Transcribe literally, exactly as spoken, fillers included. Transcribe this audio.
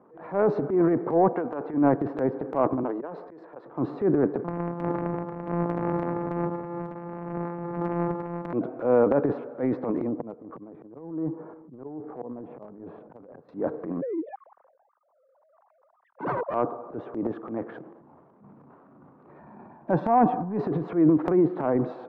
It has been reported that the United States Department of Justice has considered the and uh, that is based on internet information only. No formal charges have as yet been made about the Swedish connection. Assange visited Sweden three times